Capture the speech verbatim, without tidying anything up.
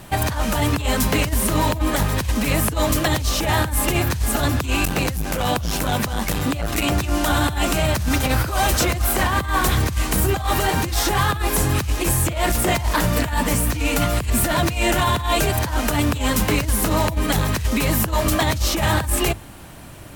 Абонент безумно, безумно счастлив. Звонки из прошлого не принимает. Мне хочется снова дышать, и сердце от радости замирает. Абонент безумно, безумно счастлив.